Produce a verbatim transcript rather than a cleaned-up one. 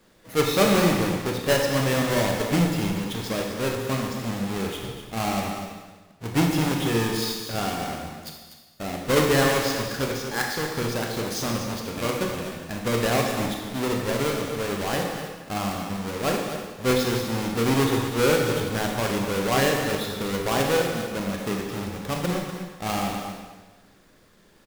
For some reason, this past Monday on Raw, the B team, which is like they're the funniest team in the years, um, the B team, which is uh, uh, Bo Dallas and Curtis Axel. Curtis Axel, the son of Mister Perfect, and Bo Dallas, who's little brother of Bray Wyatt, um, in real life, versus the, the Leaders of Good, which is Matt Hardy and Bray Wyatt, versus the Revival, one of my favorite teams in the company. Um,